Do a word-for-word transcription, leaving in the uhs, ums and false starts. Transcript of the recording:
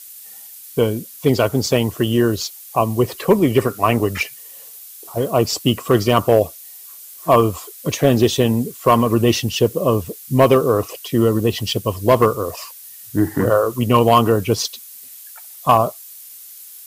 the things I've been saying for years um, with totally different language. I, I speak, for example, of a transition from a relationship of Mother Earth to a relationship of Lover Earth, mm-hmm. where we no longer just uh,